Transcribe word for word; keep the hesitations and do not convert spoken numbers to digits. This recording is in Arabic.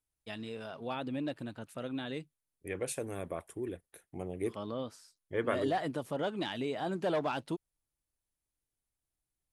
يعني وعد منك انك هتفرجني عليه. يا باشا انا هبعتهولك، ما انا جبت. خلاص. عيب لا, عليك. لا انت فرجني عليه، انا انت لو بعته